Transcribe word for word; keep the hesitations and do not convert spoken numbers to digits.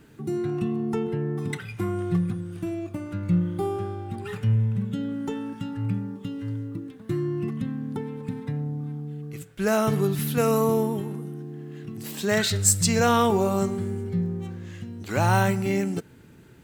If blood will flow and flesh and steel are one, drying in the